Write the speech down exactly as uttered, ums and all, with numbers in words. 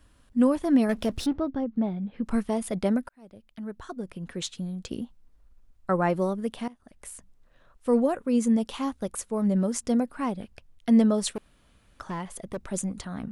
North America peopled by men who profess a democratic and republican Christianity. Arrival of the Catholics. For what reason the Catholics form the most democratic and the most class at the present time.